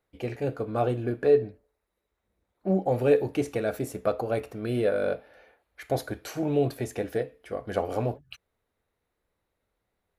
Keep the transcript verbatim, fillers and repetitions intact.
Et quelqu'un comme Marine Le Pen, ou en vrai, ok, ce qu'elle a fait, c'est pas correct, mais euh, je pense que tout le monde fait ce qu'elle fait, tu vois. Mais genre vraiment,